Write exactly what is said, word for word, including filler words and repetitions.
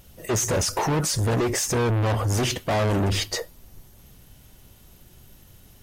ist das kurzwelligste noch sichtbare Licht.